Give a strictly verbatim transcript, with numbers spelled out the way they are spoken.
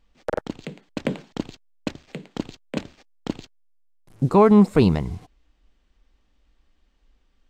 Gordon Freeman.